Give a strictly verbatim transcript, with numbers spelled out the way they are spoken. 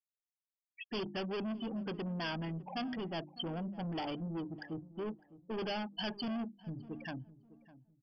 Später wurden sie unter dem Namen Kongregation zum Leiden Jesu Christi oder Passionisten bekannt.